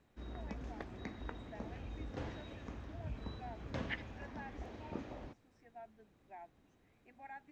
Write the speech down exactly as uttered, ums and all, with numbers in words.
Embora